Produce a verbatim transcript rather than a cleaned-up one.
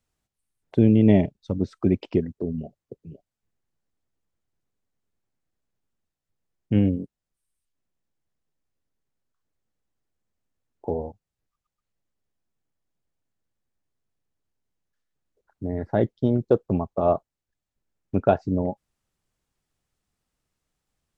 普通にね、サブスクで聴けると思う。うん。こう、ね、最近ちょっとまた昔の